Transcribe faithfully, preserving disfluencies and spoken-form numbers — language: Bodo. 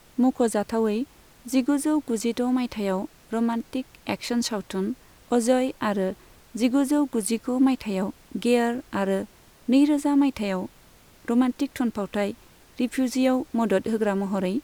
मुंख'जाथावै, जिगुजौ गुजिद' मायथाइयाव र'मान्टिक एक्शन सावथुन 'अजय' आरो जिगुजौ गुजिगु मायथाइयाव 'गेयार' आरो नैरोजा मायथाइयाव र'मान्टिक थुनफावथाय 'रिफ्युजी'आव मदद होग्रा महरै।